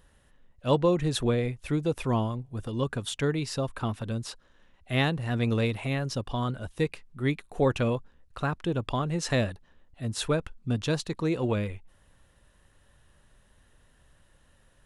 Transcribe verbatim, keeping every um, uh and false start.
elbowed his way through the throng with a look of sturdy self-confidence, and, having laid hands upon a thick Greek quarto, clapped it upon his head, and swept majestically away.